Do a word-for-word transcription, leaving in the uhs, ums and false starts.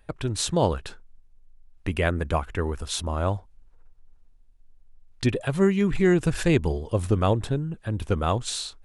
Captain Smollett, began the doctor with a smile, did ever you hear the fable of the mountain and the mouse